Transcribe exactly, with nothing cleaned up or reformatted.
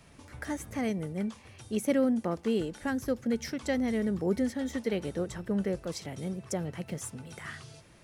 카스타레느는 이 새로운 법이 프랑스 오픈에 출전하려는 모든 선수들에게도 적용될 것이라는 입장을 밝혔습니다.